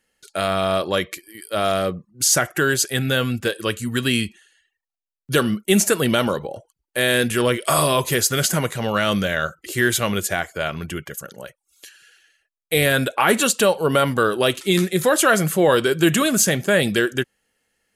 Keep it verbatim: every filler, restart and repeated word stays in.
uh, like uh, sectors in them that like you really, they're instantly memorable. And you're like, oh, okay, so the next time I come around there, here's how I'm going to attack that. I'm going to do it differently. And I just don't remember, like, in, in Forza Horizon four, they're, they're doing the same thing. They're they're